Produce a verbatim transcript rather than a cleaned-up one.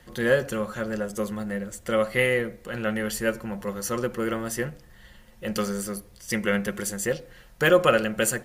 la oportunidad de trabajar de las dos maneras. Trabajé en la universidad como profesor de programación, entonces eso es simplemente presencial, pero para la empresa